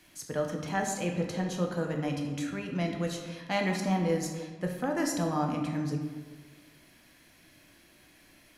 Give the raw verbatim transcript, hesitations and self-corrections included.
hospital to test a potential COVID nineteen treatment, which I understand is the furthest along in terms of